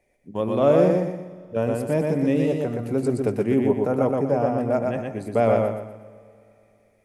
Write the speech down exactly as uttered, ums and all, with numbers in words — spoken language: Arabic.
والله ده انا سمعت ان هي كانت لازم تدريب وبتاع، لو كده يا عم لا نحجز بقى.